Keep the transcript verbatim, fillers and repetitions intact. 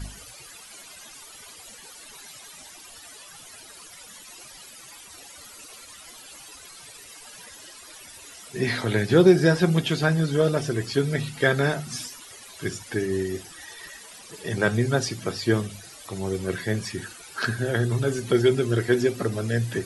Híjole, yo desde hace muchos años veo a la selección mexicana este, en la misma situación, como de emergencia, en una situación de emergencia permanente.